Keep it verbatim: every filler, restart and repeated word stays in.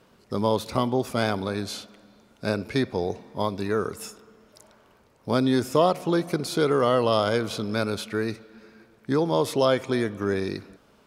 the most humble families and people on the earth. When you thoughtfully consider our lives and ministry, you'll most likely agree